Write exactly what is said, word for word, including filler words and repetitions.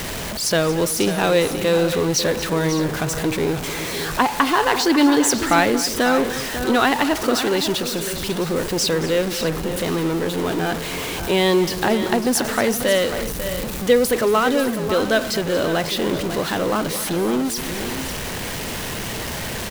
So we'll see how it goes when we start touring cross country. I, I have actually been really surprised, though. You know, I, I have close relationships with people who are conservative, like family members and whatnot. And I've, I've been surprised that there was like a lot of build-up to the election, and people had a lot of feelings.